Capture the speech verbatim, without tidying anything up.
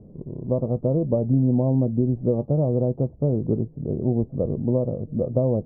бар катары баягы диний маалымат берүүчүлөр катары азыр айтып атпайбы, көрүүчүлөр, угуучулар, булар дагы